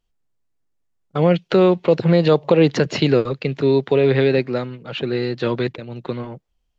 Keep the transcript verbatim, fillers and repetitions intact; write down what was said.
আমার তো প্রথমে জব করার ইচ্ছা ছিল, কিন্তু পরে ভেবে দেখলাম আসলে জবে তেমন কোনো